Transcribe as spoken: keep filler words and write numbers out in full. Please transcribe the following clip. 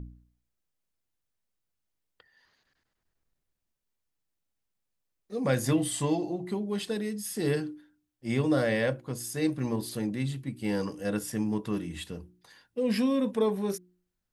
Mas eu sou o que eu gostaria de ser. Eu, na época, sempre meu sonho desde pequeno era ser motorista. Eu juro pra você.